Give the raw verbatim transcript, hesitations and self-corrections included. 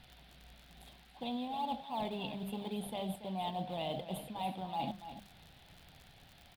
When you're at a party and somebody says banana bread, a sniper might